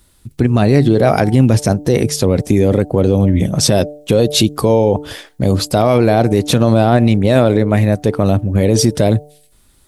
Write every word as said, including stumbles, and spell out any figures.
Primaria yo era alguien bastante extrovertido, recuerdo muy bien. O sea, yo de chico me gustaba hablar, de hecho no me daba ni miedo hablar, imagínate, con las mujeres y tal.